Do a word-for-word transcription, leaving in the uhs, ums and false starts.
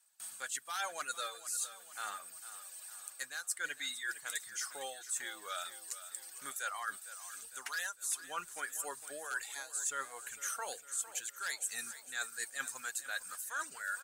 But you buy one of those, um, and that's going to be your kind of control to uh, move that arm. The Ramp's one point four board has servo controls, which is great. And now that they've implemented that in the firmware,